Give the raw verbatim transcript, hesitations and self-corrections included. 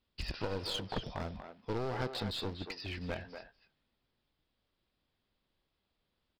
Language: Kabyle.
teffɣeḍ seg uxxam, ṛuḥ ad tenseḍ deg tejmaɛt.